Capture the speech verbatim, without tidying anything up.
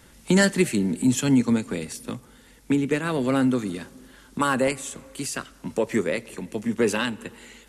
In altri film, in sogni come questo, mi liberavo volando via. Ma adesso, chissà, un po' più vecchio, un po' più pesante,